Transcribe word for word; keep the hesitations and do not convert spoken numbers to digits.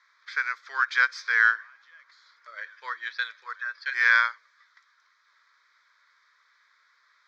Sending four jets there. All right, four. You're sending four jets. To yeah.